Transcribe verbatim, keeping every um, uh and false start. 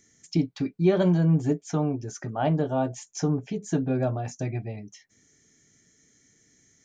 konstituierenden Sitzung des Gemeinderats zum Vizebürgermeister gewählt.